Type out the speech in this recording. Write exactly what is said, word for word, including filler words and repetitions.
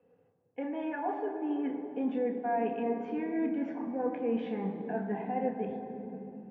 It may also be injured by anterior dislocation of the head of the